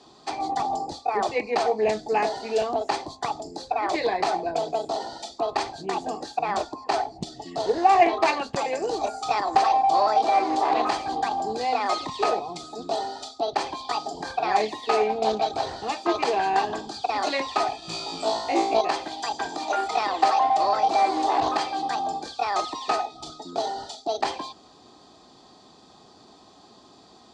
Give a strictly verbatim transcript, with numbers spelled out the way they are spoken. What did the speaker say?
Ou te gen problem flatulence, qui là ici là? Là il parle de vous. I say un antiviral.